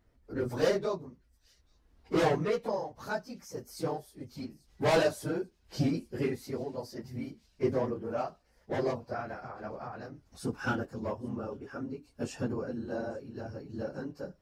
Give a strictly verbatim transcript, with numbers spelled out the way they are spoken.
le vrai dogme, et en mettant en pratique cette science utile. Voilà ceux qui réussiront dans cette vie et dans l'au-delà. Wallahu ta'ala a'la wa a'lam. Subhanakallahumma wa bihamdik. Ashhadu an la ilaha illa anta.